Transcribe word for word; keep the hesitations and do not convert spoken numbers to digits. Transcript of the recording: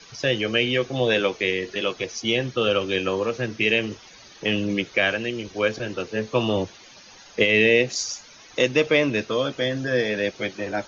O sea, yo me guío como de lo que, de lo que siento, de lo que logro sentir en, en mi carne y mis huesos. Entonces, como es, es depende, todo depende de, de, pues, de la